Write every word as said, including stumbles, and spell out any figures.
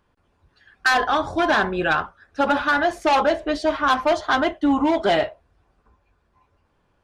الان خودم میرم تا به همه ثابت بشه حرفاش همه دروغه.